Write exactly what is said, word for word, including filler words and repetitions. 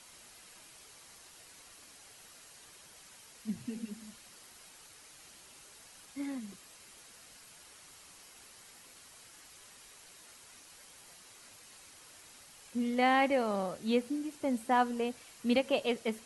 Claro, y es indispensable. Mira que es, es